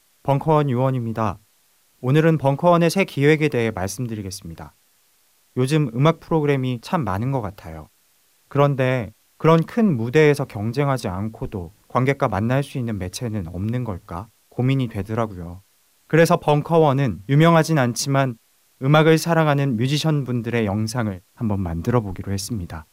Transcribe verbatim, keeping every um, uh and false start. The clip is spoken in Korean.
벙커원 유원입니다. 오늘은 벙커원의 새 기획에 대해 말씀드리겠습니다. 요즘 음악 프로그램이 참 많은 것 같아요. 그런데 그런 큰 무대에서 경쟁하지 않고도 관객과 만날 수 있는 매체는 없는 걸까 고민이 되더라고요. 그래서 벙커원은 유명하진 않지만 음악을 사랑하는 뮤지션 분들의 영상을 한번 만들어 보기로 했습니다.